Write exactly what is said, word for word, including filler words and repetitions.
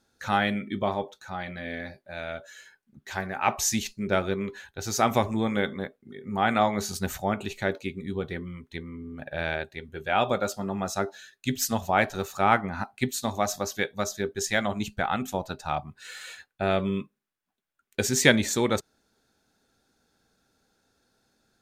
kein, überhaupt keine, äh, keine Absichten darin. Das ist einfach nur eine, eine, in meinen Augen ist es eine Freundlichkeit gegenüber dem, dem, äh, dem Bewerber, dass man nochmal sagt, gibt es noch weitere Fragen? Gibt es noch was, was wir, was wir bisher noch nicht beantwortet haben? Ähm, es ist ja nicht so, dass